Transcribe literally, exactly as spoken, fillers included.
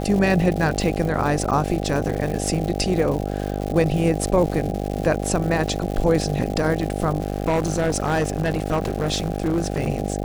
Two men had not taken their eyes off each other, and it seemed to Tito, when he had spoken, that some magical poison had darted from Baldassarre's eyes, and that he felt it rushing through his veins.